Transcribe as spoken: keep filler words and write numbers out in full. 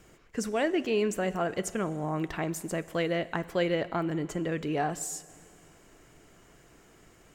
Because one of the games that I thought of, it's been a long time since I played it. I played it on the Nintendo D S.